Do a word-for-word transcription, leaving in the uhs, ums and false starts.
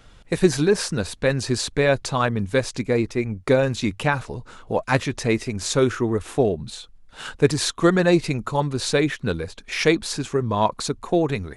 If his listener spends his spare time investigating Guernsey cattle or agitating social reforms, the discriminating conversationalist shapes his remarks accordingly.